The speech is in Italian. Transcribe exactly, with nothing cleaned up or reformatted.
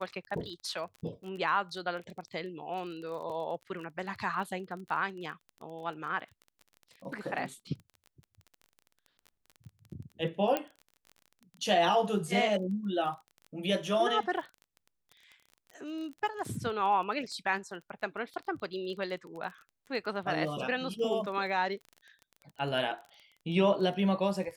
qualche capriccio, un viaggio dall'altra parte del mondo, oppure una bella casa in campagna o al mare. Tu che Ok. faresti? E poi? Cioè, auto Eh, zero, nulla. Un no, viaggione? per, mm, per adesso no, magari ci penso nel frattempo. Nel frattempo dimmi quelle tue. Tu che cosa faresti? Allora, Prendo io... spunto magari. Allora, io la prima cosa che